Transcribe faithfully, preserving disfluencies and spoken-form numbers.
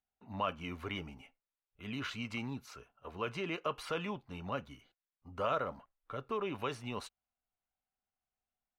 магию времени. И лишь единицы владели абсолютной магией, даром, который вознес